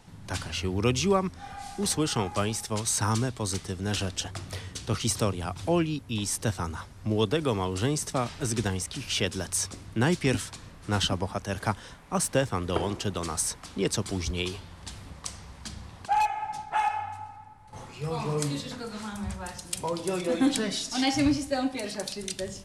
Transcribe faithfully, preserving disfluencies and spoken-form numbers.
Taka się urodziłam, usłyszą Państwo same pozytywne rzeczy. To historia Oli i Stefana, młodego małżeństwa z gdańskich Siedlec. Najpierw nasza bohaterka, a Stefan dołączy do nas nieco później. O, słyszysz go do mamy właśnie. Ojojoj, cześć. Ona się musi z tobą pierwsza przywitać.